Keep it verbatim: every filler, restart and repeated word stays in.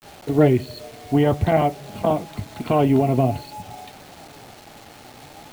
the race. We are proud to call, to call you one of us.